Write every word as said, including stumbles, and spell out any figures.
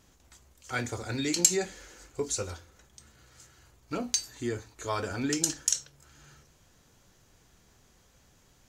Einfach anlegen hier. Upsala. Ne? Hier gerade anlegen.